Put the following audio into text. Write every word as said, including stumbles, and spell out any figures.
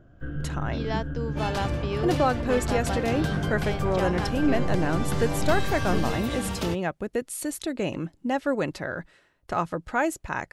time. In a blog post yesterday, Perfect World Entertainment announced that Star Trek Online is teaming up with its sister game, Neverwinter, to offer prize packs